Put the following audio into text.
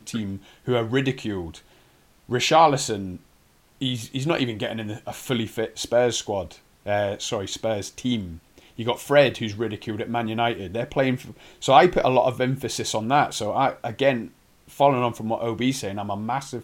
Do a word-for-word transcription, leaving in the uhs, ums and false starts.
team who are ridiculed. Richarlison, he's he's not even getting in a fully fit Spurs squad. Uh, sorry, Spurs team. You got Fred, who's ridiculed at Man United. They're playing for, so I put a lot of emphasis on that. So I again, following on from what O B's saying, I'm a massive